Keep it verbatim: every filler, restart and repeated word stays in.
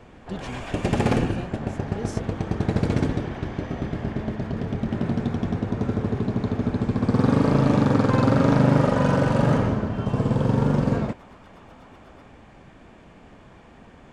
Did you this?